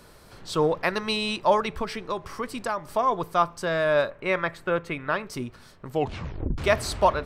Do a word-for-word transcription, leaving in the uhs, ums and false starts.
So, enemy already pushing up pretty damn far with that uh, A M X thirteen ninety. And folks, gets spotted